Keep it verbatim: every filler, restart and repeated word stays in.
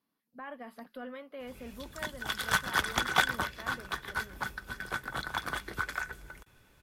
Vargas actualmente es el booker de la empresa Alianza Universal de Lucha Libre.